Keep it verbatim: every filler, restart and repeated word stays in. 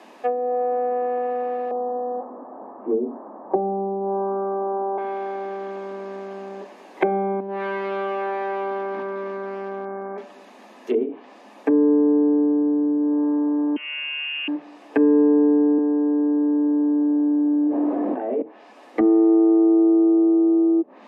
D, A,